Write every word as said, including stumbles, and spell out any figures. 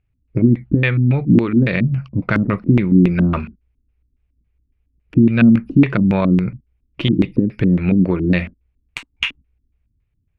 Wi pem ma ogule okato ki i wi nam. Pii nam tye ka mol ki i te pem mugule.